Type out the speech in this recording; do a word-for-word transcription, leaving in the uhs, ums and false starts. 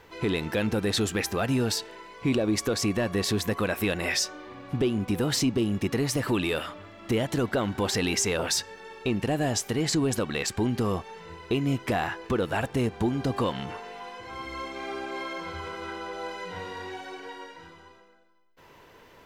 el encanto de sus vestuarios y la vistosidad de sus decoraciones. veintidós y veintitrés de julio, Teatro Campos Elíseos. Entradas doble u doble u doble u punto n k prodarte punto com.